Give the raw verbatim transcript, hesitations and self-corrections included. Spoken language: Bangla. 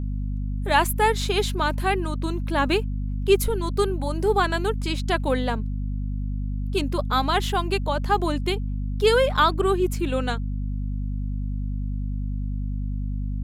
রাস্তার শেষ মাথার নতুন ক্লাবে কিছু নতুন বন্ধু বানানোর চেষ্টা করলাম, কিন্তু আমার সঙ্গে কথা বলতে কেউই আগ্রহী ছিল না।